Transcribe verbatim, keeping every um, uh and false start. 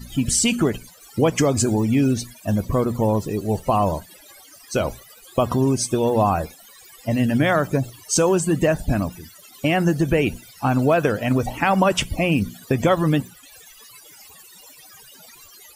keep secret what drugs it will use and the protocols it will follow. So, Buckaloo is still alive. And in America, so is the death penalty and the debate on whether and with how much pain the government